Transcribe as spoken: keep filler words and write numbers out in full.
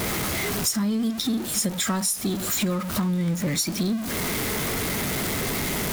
Sailiki is a trustee of Yorktown University.